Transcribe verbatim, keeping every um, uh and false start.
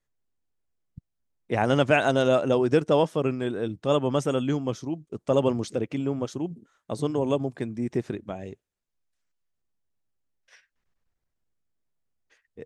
يعني انا فعلا، انا لو لو قدرت اوفر ان ال- الطلبه مثلا ليهم مشروب، الطلبه المشتركين ليهم مشروب، اظن والله ممكن دي تفرق معايا.